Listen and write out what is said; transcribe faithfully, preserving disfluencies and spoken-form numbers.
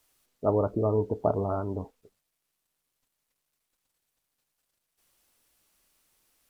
lavorativamente parlando.